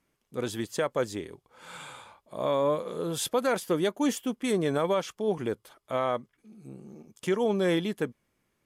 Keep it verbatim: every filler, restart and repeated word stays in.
развіцця падзеяў. Спадарства, в якой ступені, на ваш погляд, кіроўная эліта